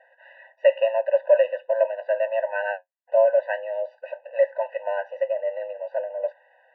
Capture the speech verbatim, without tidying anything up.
Sé que en otros colegios, por lo menos el de mi hermana, todos los años les confirmaban si seguían en el mismo salón o los